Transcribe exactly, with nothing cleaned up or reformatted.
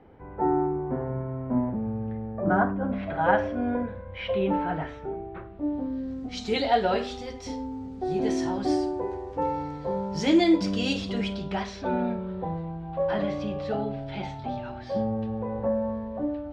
Markt und Straßen stehen verlassen. Still erleuchtet jedes Haus. Sinnend gehe ich durch die Gassen, alles sieht so festlich aus.